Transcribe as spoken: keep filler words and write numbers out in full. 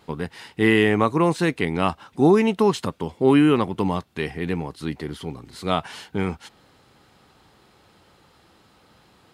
ので、えー、マクロン政権が合意に通したというようなこともあってデモが続いているそうなんですが、うん